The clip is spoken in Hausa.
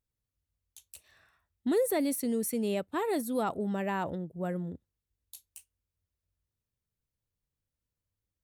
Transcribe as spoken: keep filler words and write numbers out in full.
Munzali Sunusi ne ya fara zuwa Umara a unguwarmu.